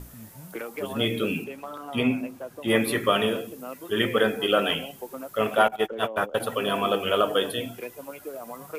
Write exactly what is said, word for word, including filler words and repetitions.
creo que ahora el tema T M C पाणी वेळेपर्यंत दिला नाही, कारण का पाण्याचं पाणी आम्हाला मिळायला पाहिजे.